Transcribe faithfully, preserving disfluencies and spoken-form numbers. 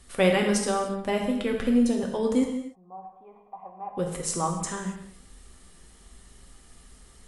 Afraid I must own that I think your opinions are the oldest and mustiest I have met with this long time.